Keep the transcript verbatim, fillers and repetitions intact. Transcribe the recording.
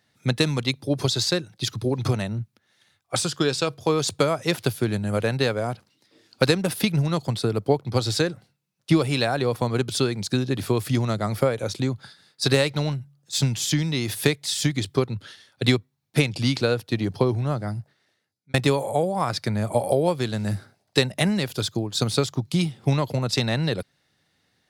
men den må de ikke bruge på sig selv, de skulle bruge den på en anden. Og så skulle jeg så prøve at spørge efterfølgende, hvordan det har været. Og dem, der fik en hundrede-kroneseddel og brugte den på sig selv, de var helt ærlige overfor mig, og det betød ikke en skide, det de fået fire hundrede gange før i deres liv. Så det er ikke nogen sådan synlig effekt psykisk på dem. Og de var pænt ligeglade, fordi de har prøvet hundrede gange. Men det var overraskende og overvældende den anden efterskole, som så skulle give hundrede kroner til en anden, eller